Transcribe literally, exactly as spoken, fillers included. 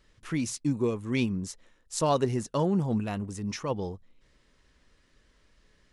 Priest Hugo of Reims saw that his own homeland was in trouble.